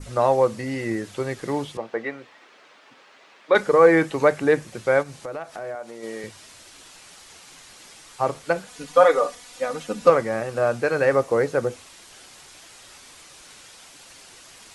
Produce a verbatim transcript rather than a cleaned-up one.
نعوض بيه توني كروس، محتاجين باك رايت وباك ليفت فاهم، فلا يعني حرف لا مش الدرجة، يعني مش الدرجة، يعني احنا عندنا لعيبة كويسة بس